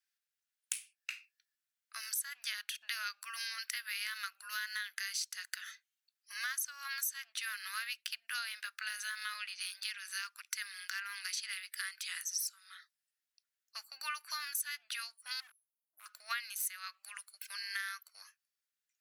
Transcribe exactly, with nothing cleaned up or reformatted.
Omusajja atudde waggulu mu ntebe ey'amagulu ana aga kitaka. Mu maaso w'omusajja ono wabikkiddwawo empapula z'amawulire enjeru z'akutte mu ngalo nga kirabika nti azisoma. Okugulu kw'omusajja okumu akuwanise waggulu ku kunnaakwo.